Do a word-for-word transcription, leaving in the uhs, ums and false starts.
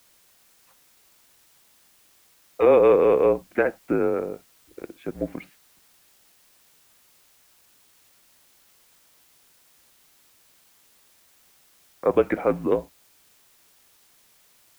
اه اه اه اه بتاعت آه، شات موفرز. اه بنك الحظ اه.